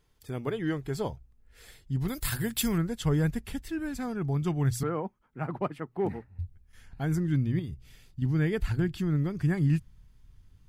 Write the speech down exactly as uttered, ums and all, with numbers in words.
지난번에 유형께서 이분은 닭을 키우는데 저희한테 캐틀벨 사연을 먼저 보냈어요. 라고 하셨고 안승준 님이 이분에게 닭을 키우는 건 그냥 일,